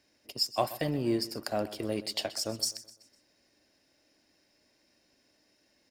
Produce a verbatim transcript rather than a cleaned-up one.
It is often used to calculate checksums.